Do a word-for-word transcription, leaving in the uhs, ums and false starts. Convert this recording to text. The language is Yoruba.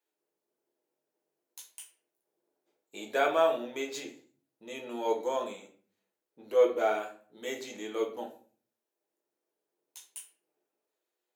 Ìdá márùn-ún méjì nínú ọgọ́rin dọ́gba méjìlélọ́gbọ̀n.